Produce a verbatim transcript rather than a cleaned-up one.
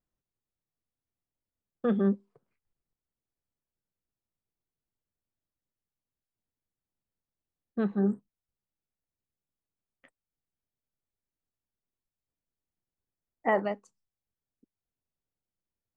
Hı hı. Hı hı. Evet.